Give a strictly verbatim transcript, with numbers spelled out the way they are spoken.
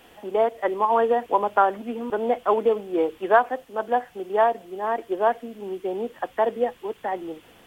تسهيلات المعوزة ومطالبهم ضمن أولويات إضافة مبلغ مليار دينار إضافي لميزانية التربية والتعليم.